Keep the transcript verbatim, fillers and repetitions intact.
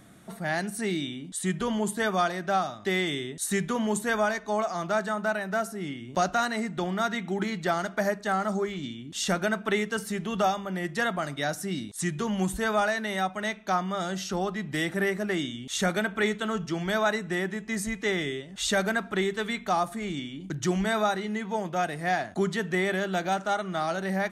Fan सी सिद्धू मूसेवाले दा ते सिद्धू मूसेवाले कोल आंदा जांदा रहिंदा सी। पता नहीं दोनां दी गुड़ी जान पहचान हुई। शगनप्रीत सिद्धू दा मैनेजर बन गया सी। सिद्धू मूसेवाले ने अपने काम शो दी देख रेख लई शगनप्रीत नूं जिम्मेवारी दे दित्ती सी ते शगनप्रीत भी काफी जिम्मेवारी निभाउंदा रहा। कुछ देर लगातार नाल रहा।